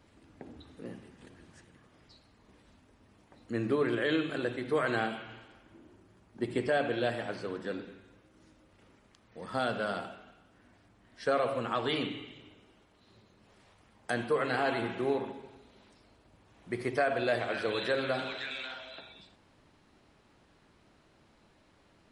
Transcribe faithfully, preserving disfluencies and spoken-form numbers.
من دور العلم التي تعنى بكتاب الله عز وجل، وهذا شرف عظيم أن تعنى هذه الدور بكتاب الله عز وجل